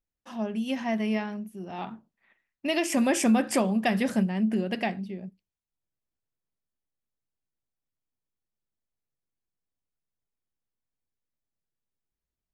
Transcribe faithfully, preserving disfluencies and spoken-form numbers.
好厉害的样子啊！那个什么什么种，感觉很难得的感觉。